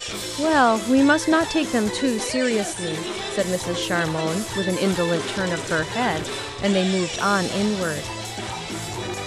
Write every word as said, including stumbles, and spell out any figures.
Well, we must not take them too seriously, said Missus Charmon with an indolent turn of her head, and they moved on inward.